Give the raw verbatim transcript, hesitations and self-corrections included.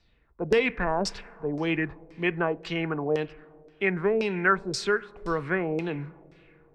The day passed, they waited, midnight came and went. In vain nurses searched for a vein, and